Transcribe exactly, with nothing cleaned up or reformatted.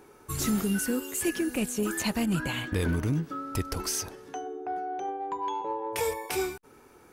중금속 세균까지 잡아내다. 뇌물은 디톡스.